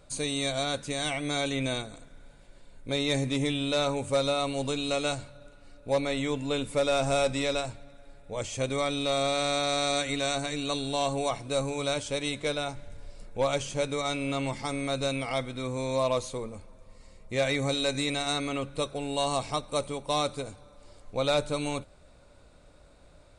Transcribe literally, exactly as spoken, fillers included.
سيئات أعمالنا من يهده الله فلا مضل له ومن يضلل فلا هادي له وأشهد أن لا إله إلا الله وحده لا شريك له وأشهد أن محمدا عبده ورسوله. يا أيها الذين آمنوا اتقوا الله حق تقاته ولا تموتن